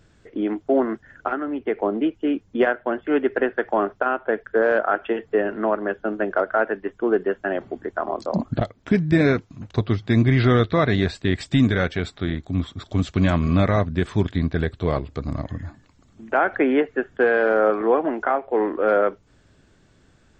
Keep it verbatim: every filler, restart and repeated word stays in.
impun anumite condiții, iar Consiliul de Presă constată că aceste norme sunt încălcate destul de des în Republica Moldova. Dar cât de, totuși, de îngrijorătoare este extinderea acestui, cum, cum spuneam, nărav de furt intelectual până la urmă? Dacă este să luăm în calcul uh,